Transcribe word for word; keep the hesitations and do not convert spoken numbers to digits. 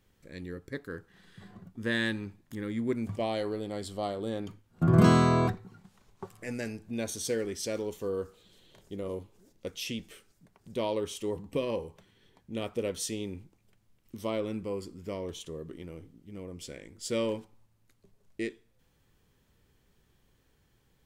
and you're a picker, then, you know, you wouldn't buy a really nice violin and then necessarily settle for, you know, a cheap dollar store bow. Not that I've seen violin bows at the dollar store, but you know, you know what I'm saying. So it,